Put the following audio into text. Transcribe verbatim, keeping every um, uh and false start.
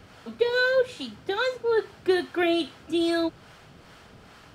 Although she does look a great deal